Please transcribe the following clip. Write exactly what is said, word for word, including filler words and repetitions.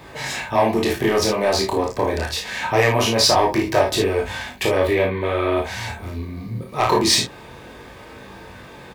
A on bude v prirodzenom jazyku odpovedať. A je možné sa ho pýtať, čo ja viem, ako by si